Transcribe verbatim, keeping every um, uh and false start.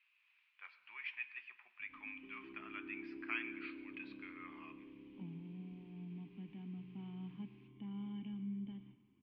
Das durchschnittliche Publikum dürfte allerdings kein geschultes Gehör haben.